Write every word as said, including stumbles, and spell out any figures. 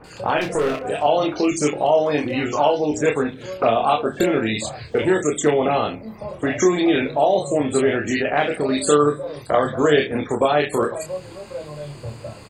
I'm for all-inclusive, all-in, to use all those different uh, opportunities, but here's what's going on. We truly need all forms of energy to adequately serve our grid and provide for